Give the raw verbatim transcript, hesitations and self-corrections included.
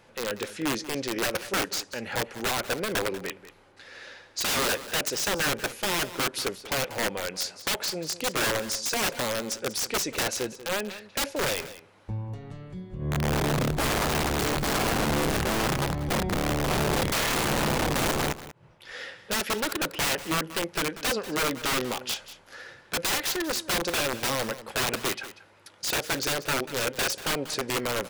you know, diffuse into the other fruits and help ripen them a little bit. So that's a summary of the five groups of plant hormones: auxins, gibberellins, serpins, abscisic acid, and ethylene. Now, if you look at a plant, you would think that it doesn't really do much, but they actually respond to their environment quite a bit. So, for example, you know, they respond to the amount of